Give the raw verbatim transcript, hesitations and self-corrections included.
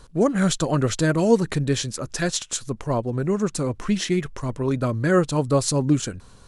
One has to understand all the conditions attached to the problem in order to appreciate properly the merit of the solution.